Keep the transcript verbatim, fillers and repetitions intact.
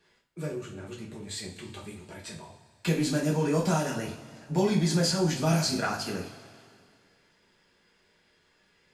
Veru, že navždy ponesiem túto vinu pre tebou. Keby sme neboli otáľali, boli by sme sa už dva razy vrátili.